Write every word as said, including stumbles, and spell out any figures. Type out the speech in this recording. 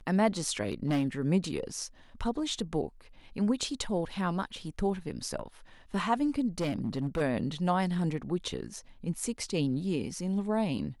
A magistrate named Remigius published a book in which he told how much he thought of himself for having condemned and burned nine hundred witches in sixteen years in Lorraine.